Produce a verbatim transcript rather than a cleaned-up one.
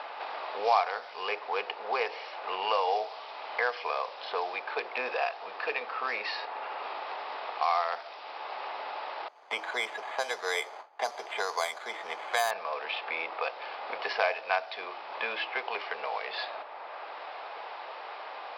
water, liquid, with low airflow. So we could do that. We could increase our decrease the centigrade temperature by increasing the fan motor speed, but we've decided not to do strictly for noise.